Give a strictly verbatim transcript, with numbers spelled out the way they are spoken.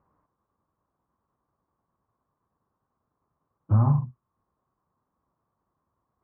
Đó.